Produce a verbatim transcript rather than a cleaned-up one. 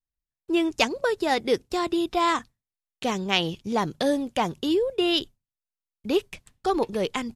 nhưng chẳng bao giờ được cho đi ra. Càng ngày làm ơn càng yếu đi. Dick có một người anh